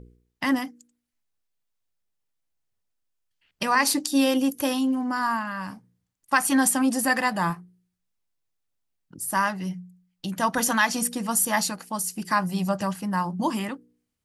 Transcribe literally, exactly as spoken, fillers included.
É, né? Eu acho que ele tem uma fascinação em desagradar, sabe? Então, personagens que você achou que fosse ficar vivo até o final morreram.